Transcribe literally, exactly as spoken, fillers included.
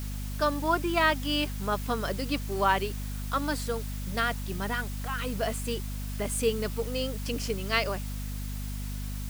ꯀꯝꯕꯣꯗꯤꯌꯥꯒꯤ ꯃꯐꯝ ꯑꯗꯨꯒꯤ ꯄꯨꯋꯥꯔꯤ ꯑꯃꯁꯨꯡ ꯅꯥꯠꯀꯤ ꯃꯔꯥꯡ ꯀꯥꯏꯕ ꯑꯁꯤ ꯇꯁꯦꯡꯅ ꯄꯨꯛꯅꯤꯡ ꯆꯤꯡꯁꯤꯟꯅꯤꯡꯉꯥꯏ ꯑꯣꯏ꯫